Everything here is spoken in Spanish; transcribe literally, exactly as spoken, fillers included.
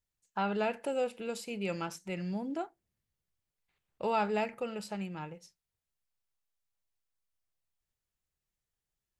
¿Hablar todos los idiomas del mundo o hablar con los animales?